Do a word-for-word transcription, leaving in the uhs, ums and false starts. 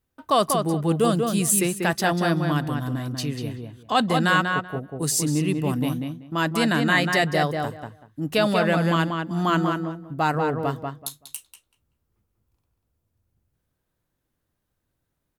Port Harcourt bụ obodo nke ise kacha nwee mmadụ na Naịjirịa. Ọ dị n'akụkụ osimiri Bonny ma dị na Niger Delta nke nwere mmanụ bara ụba.